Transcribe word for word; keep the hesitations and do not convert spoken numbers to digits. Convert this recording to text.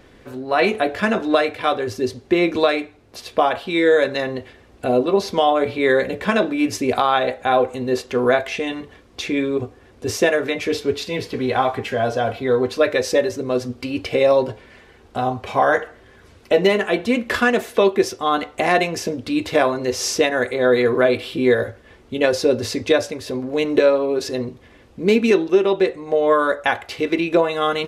Light, I kind of like how there's this big light spot here and then a little smaller here, and it kind of leads the eye out in this direction to the center of interest, which seems to be Alcatraz out here, which, like I said, is the most detailed um, part. And then I did kind of focus on adding some detail in this center area right here, you know, so the suggesting some windows and maybe a little bit more activity going on in